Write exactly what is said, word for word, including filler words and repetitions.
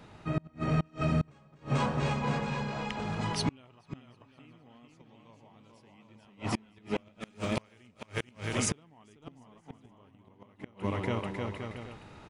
بسم الله الرحمن الرحيم وصلى الله على سيدنا محمد. السلام عليكم ورحمة الله وبركاته.